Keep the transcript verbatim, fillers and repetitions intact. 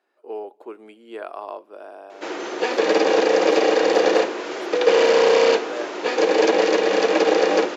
og hvor mye av eh,